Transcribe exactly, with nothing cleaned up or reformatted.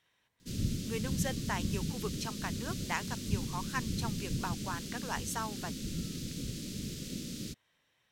Người nông dân tại nhiều khu vực trong cả nước đã gặp nhiều khó khăn trong việc bảo quản các loại rau và